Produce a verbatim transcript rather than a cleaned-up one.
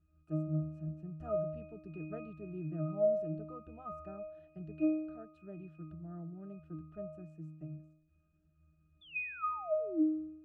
this nonsense and tell the people to get ready to leave their homes and to go to Moscow and to get carts ready for tomorrow morning for the princess's things.